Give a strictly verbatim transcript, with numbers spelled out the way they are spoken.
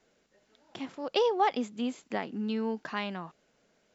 careful eh what is this like new kind of